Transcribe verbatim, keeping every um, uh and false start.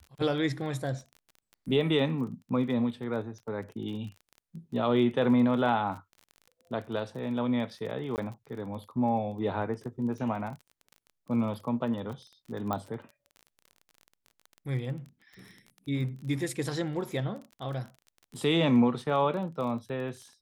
Hola Luis, ¿cómo estás? Bien, bien, mu- muy bien, muchas gracias por aquí. Ya hoy termino la, la clase en la universidad y bueno, queremos como viajar este fin de semana con unos compañeros del máster. Muy bien. Y dices que estás en Murcia, ¿no? Ahora. Sí, en Murcia ahora, entonces